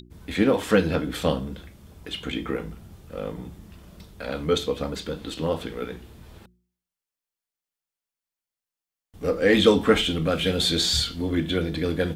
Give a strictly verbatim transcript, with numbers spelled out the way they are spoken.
If you're not friends having fun, it's pretty grim. Um, and most of our time is spent just laughing, really. That age-old question about Genesis, will we do anything together again?